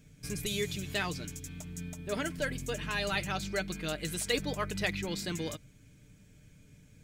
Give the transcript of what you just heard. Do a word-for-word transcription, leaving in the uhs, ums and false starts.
since the year two thousand. The one hundred thirty foot high lighthouse replica is the staple architectural symbol of